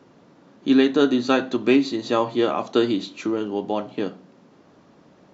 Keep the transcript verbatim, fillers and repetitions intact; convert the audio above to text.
he later decided to base himself here after his children were born here